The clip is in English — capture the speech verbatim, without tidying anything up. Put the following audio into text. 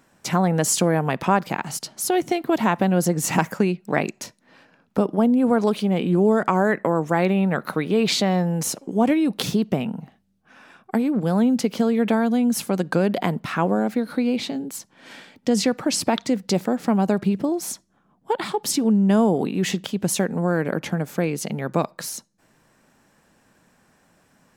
telling this story on my podcast. So I think what happened was exactly right. But when you were looking at your art or writing or creations, what are you keeping? Are you willing to kill your darlings for the good and power of your creations? Does your perspective differ from other people's? What helps you know you should keep a certain word or turn of phrase in your books?